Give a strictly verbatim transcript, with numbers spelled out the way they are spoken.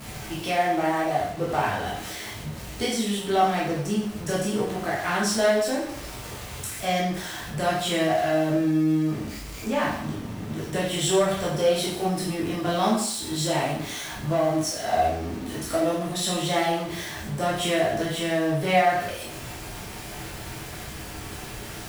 die kernwaarden bepalen. Dit is dus belangrijk dat die, dat die op elkaar aansluiten. En dat je, um, ja, dat je zorgt dat deze continu in balans zijn. Want um, het kan ook nog eens zo zijn dat je, dat je werk